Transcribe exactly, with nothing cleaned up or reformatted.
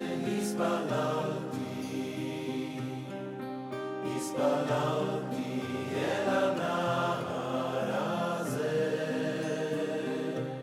התפללתי, התפללתי אל הנער הזה.